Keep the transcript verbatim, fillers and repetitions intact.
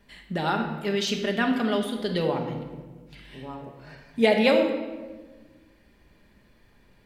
Da, și predam cam la o sută de oameni. Wow. Iar eu